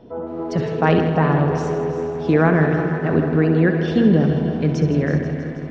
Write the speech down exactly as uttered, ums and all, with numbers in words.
to fight battles here on earth that would bring your kingdom into the earth.